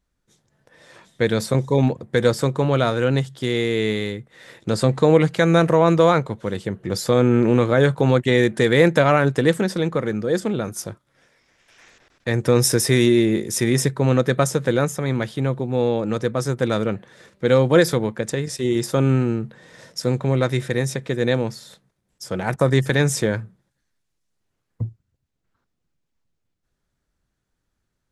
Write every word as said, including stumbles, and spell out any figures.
Pero son como, pero son como ladrones que no son como los que andan robando bancos, por ejemplo. Son unos gallos como que te ven, te agarran el teléfono y salen corriendo. Es un lanza. Entonces, si, si dices como no te pases de lanza, me imagino como no te pases de ladrón. Pero por eso, pues, ¿cachai? Si son, son como las diferencias que tenemos. Son hartas diferencias.